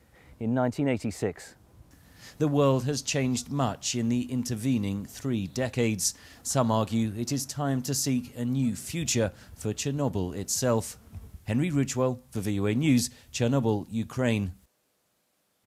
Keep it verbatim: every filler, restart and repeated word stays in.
in nineteen eighty-six. The world has changed much in the intervening three decades. Some argue it is time to seek a new future for Chernobyl itself. Henry Ridgwell for V O A News, Chernobyl, Ukraine.